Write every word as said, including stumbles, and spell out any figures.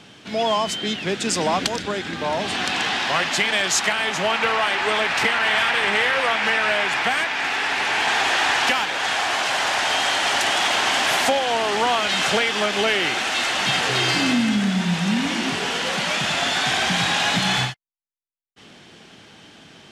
More off-speed pitches, a lot more breaking balls. Martinez skies one to right. Will it carry out of here? Ramirez back. Got it. Four-run Cleveland lead.